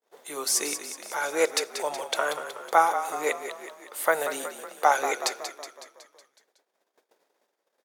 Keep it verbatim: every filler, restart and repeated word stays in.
You say parrot one more time. Parrot. Finally, parrot.